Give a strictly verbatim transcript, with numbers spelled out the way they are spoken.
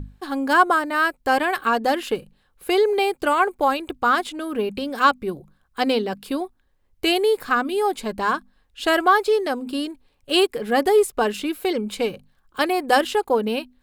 હંગામાના તરણ આદર્શે ફિલ્મને ત્રણ પોઇન્ટ પાંચનું રેટિંગ આપ્યું અને લખ્યું, તેની ખામીઓ છતાં, શર્માજી નમકીન એક હૃદયસ્પર્શી ફિલ્મ છે અને દર્શકોને